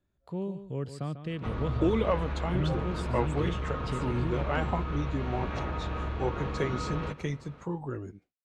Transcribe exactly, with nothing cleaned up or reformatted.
All other time slips are voice track free. The iHeartMedia markets or contain syndicated programming.